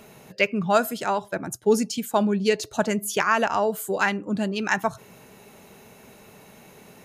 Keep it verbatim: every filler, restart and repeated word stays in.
decken häufig auch, wenn man es positiv formuliert, Potenziale auf, wo ein Unternehmen einfach